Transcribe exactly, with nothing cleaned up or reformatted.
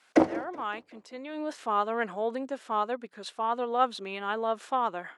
There am I, continuing with Father and holding to Father because Father loves me and I love Father.